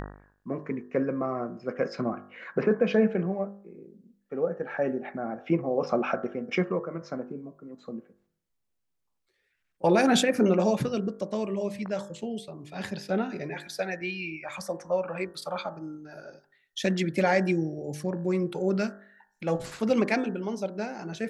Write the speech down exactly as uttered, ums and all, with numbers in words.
ممكن يتكلم مع ذكاء صناعي. بس انت شايف ان هو في الوقت الحالي اللي احنا عارفين هو وصل لحد فين؟ انت شايف له كمان سنتين ممكن يوصل لفين؟ والله انا شايف ان اللي هو فضل بالتطور اللي هو فيه ده، خصوصا في اخر سنه. يعني اخر سنه دي حصل تطور رهيب بصراحه بالشات جي بي تي العادي و4 بوينت صفر ده. لو فضل مكمل بالمنظر ده انا شايف